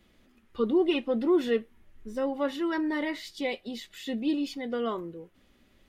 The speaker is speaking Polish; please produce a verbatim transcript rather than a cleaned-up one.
"Po długiej podróży zauważyłem nareszcie, iż przybiliśmy do lądu."